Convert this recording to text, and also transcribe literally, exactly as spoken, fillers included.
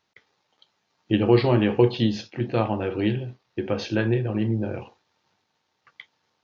Il rejoint les Rockies plus tard en avril et passe l'année dans les mineurs.